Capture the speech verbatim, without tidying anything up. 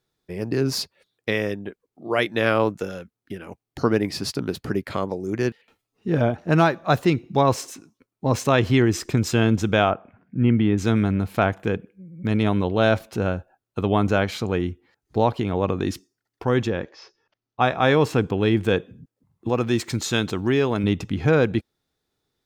demand is. And right now, the, you know, permitting system is pretty convoluted. Yeah. And I, I think whilst whilst I hear his concerns about NIMBYism and the fact that many on the left uh, are the ones actually blocking a lot of these projects, I, I also believe that a lot of these concerns are real and need to be heard, because